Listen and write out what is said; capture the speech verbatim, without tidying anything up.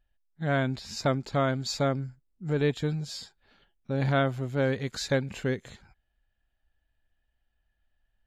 And sometimes some religions, they have a very eccentric